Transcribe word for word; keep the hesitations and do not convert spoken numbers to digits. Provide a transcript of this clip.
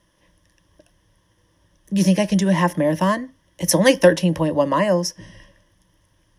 You think I can do a half marathon? It's only thirteen point one miles.